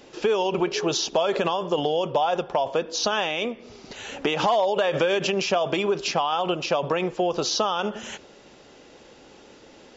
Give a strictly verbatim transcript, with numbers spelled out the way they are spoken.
fulfilled which was spoken of the Lord by the prophet, saying, Behold, a virgin shall be with child, and shall bring forth a son,